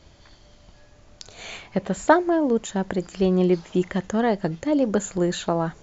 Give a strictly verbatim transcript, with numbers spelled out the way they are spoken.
это самое лучшее определение любви которое когда либо слышала